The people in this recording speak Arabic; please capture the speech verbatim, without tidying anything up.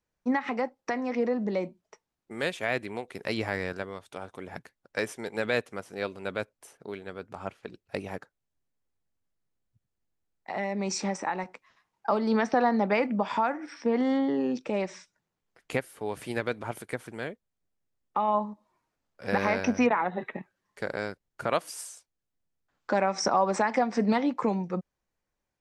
هنا حاجات تانية غير البلاد. ماشي عادي، ممكن اي حاجه، لعبه مفتوحه لكل حاجه. اسم نبات مثلا، يلا نبات، قول نبات بحرف ال... اي حاجه. آه ماشي هسألك. قول لي مثلا نبات بحرف الكاف. كاف؟ هو في نبات بحرف الكاف في دماغي؟ اه، ده حاجات آه... كتير على فكرة. ك... آه... كرفس. كرفس، اه بس انا كان في دماغي كرنب.